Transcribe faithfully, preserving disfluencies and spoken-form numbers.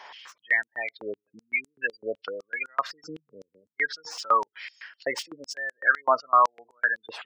jam-packed with news as with the regular offseason. Mm-hmm. So, like Steven said, every once in a while we'll go ahead and just